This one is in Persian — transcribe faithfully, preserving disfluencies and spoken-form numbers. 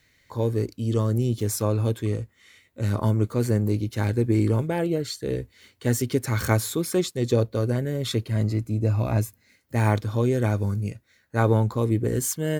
کاوه ایرانی که سالها توی آمریکا زندگی کرده به ایران برگشته، کسی که تخصصش نجات دادن شکنجه دیده ها از دردهای روانیه، روانکاوی به اسم